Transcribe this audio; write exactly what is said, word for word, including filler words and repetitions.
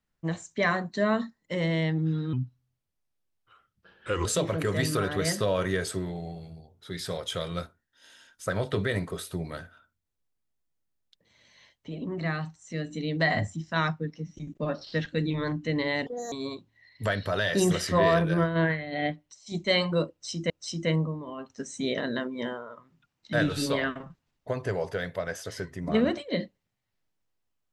una spiaggia ehm, Eh, lo so di perché ho fronte al visto le tue mare. storie su- sui social. Stai molto bene in costume. Ti ringrazio, ti ri- beh, si fa quel che si può, cerco di mantenermi Vai in in palestra, si vede. forma e ci tengo, ci te- ci tengo molto, sì, alla mia Eh, lo so. linea. Quante volte vai in palestra a Devo settimana? dire.